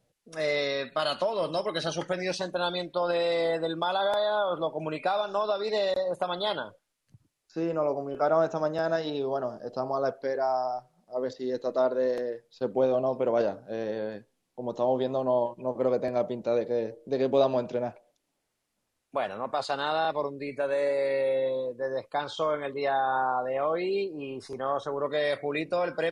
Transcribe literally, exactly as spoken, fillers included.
eh, para todos, ¿no? Porque se ha suspendido ese entrenamiento de, del Málaga, os lo comunicaban, ¿no, David, esta mañana? Sí, nos lo comunicaron esta mañana y, bueno, estamos a la espera a ver si esta tarde se puede o no, pero vaya, eh, como estamos viendo, no, no creo que tenga pinta de que, de que podamos entrenar. Bueno, no pasa nada por un día de, de descanso en el día de hoy y si no, seguro que Julito, el premio